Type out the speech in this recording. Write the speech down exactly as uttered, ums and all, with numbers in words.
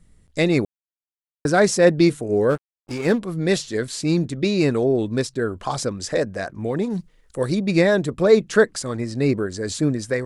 Anyway, as I said before, the imp of mischief seemed to be in old Mister Possum's head that morning, for he began to play tricks on his neighbors as soon as they